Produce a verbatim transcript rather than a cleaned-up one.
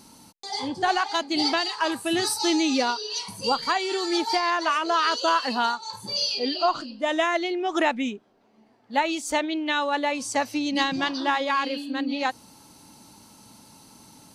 انطلقت المرأة الفلسطينية وخير مثال على عطائها الأخت دلال المغربي. ليس منا وليس فينا من لا يعرف من هي.